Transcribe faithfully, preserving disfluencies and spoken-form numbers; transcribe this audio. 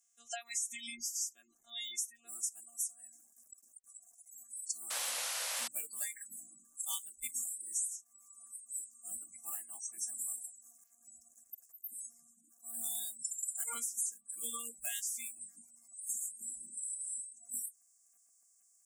Eu tava mais stylist, men han är ju stillande spännande så så compared to like other people at least other people I know for example uh, I know it's just a good bad thing